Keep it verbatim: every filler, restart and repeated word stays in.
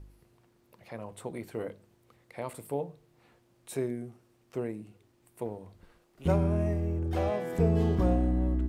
Okay, and I'll talk you through it. Okay, after four, two, three, four. Light of the world,